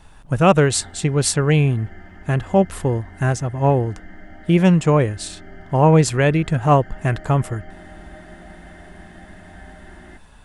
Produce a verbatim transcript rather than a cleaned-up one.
With others she was serene and hopeful as of old, even joyous, always ready to help and comfort.